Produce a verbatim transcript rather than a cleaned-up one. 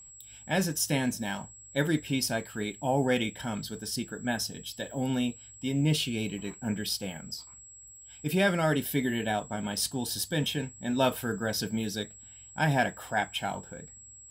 As it stands now, every piece I create already comes with a secret message that only the initiated understands. If you haven't already figured it out by my school suspension and love for aggressive music, I had a crap childhood.